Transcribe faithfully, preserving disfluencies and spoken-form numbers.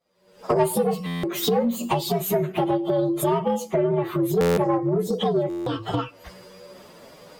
Com les seves produccions, això són caracteritzades per una fusió de la música i el teatre.